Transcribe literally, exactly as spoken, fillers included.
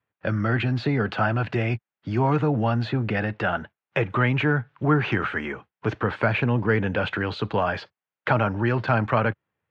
Emergency or time of day, you're the ones who get it done. At Grainger, we're here for you with professional-grade industrial supplies. Count on real-time product